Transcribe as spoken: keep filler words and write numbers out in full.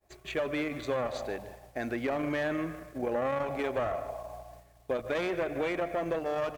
shall be exhausted, and the young men will all give up. But they that wait upon the Lord